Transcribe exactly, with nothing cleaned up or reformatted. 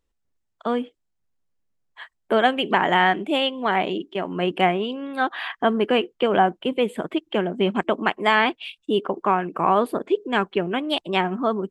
Ơi, tớ đang định bảo là thế ngoài kiểu mấy cái ờ, mấy cái kiểu là cái về sở thích kiểu là về hoạt động mạnh ra ấy thì cậu còn có sở thích nào kiểu nó nhẹ nhàng hơn một